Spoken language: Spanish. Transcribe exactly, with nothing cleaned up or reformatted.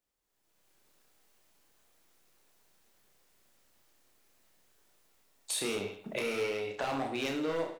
Sí, eh, estábamos viendo